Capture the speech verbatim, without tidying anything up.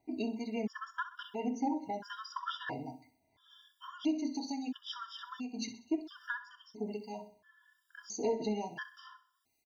интервенция рецепция житель Турсани екінші қыркүйек республика жарияланды.